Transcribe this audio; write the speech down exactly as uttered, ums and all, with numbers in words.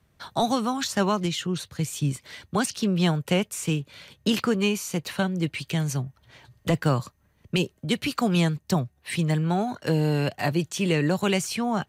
En revanche, savoir des choses précises. Moi, ce qui me vient en tête, c'est il connaît cette femme depuis quinze ans. D'accord. Mais depuis combien de temps, finalement, euh, avait-il leur relation